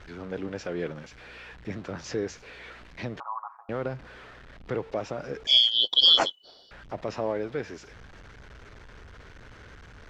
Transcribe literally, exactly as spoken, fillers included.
que son de lunes a viernes. Y entonces entra una señora, pero pasa, ha pasado varias veces.